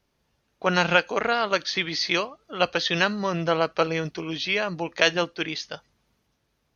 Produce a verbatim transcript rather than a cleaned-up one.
Quan es recorre a l'exhibició, l'apassionant món de la paleontologia embolcalla el turista.